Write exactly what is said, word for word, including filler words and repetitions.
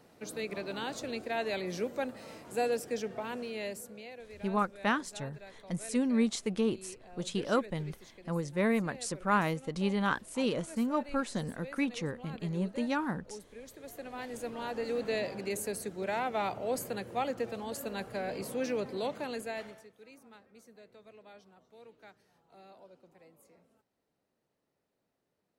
He walked faster and soon reached the gates, which he opened, and was very much surprised that he did not see a single person or creature in any of the yards.